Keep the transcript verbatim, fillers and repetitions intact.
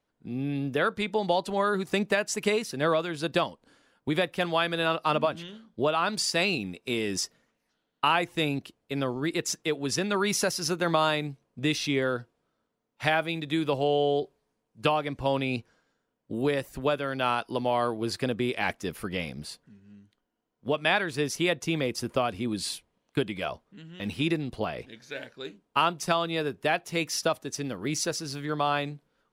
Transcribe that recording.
Mm, there are people in Baltimore who think that's the case, and there are others that don't. We've had Ken Wyman on, on a bunch. Mm-hmm. What I'm saying is, I think in the re- it's it was in the recesses of their mind this year, having to do the whole dog and pony with whether or not Lamar was going to be active for games. Mm-hmm. What matters is he had teammates that thought he was good to go, mm-hmm. and he didn't play. Exactly. I'm telling you that that takes stuff that's in the recesses of your mind,